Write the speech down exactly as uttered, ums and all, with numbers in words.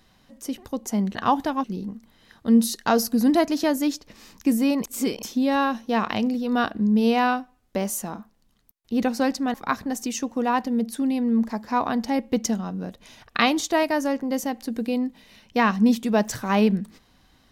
siebzig Prozent auch darauf liegen. Und aus gesundheitlicher Sicht gesehen ist hier ja eigentlich immer mehr besser. Jedoch sollte man darauf achten, dass die Schokolade mit zunehmendem Kakaoanteil bitterer wird. Einsteiger sollten deshalb zu Beginn ja nicht übertreiben.